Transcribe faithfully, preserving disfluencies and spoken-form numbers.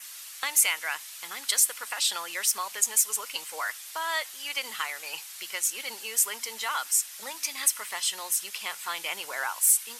I'm Sandra, and I'm just the professional your small business was looking for. But you didn't hire me because you didn't use LinkedIn Jobs. LinkedIn has professionals you can't find anywhere else,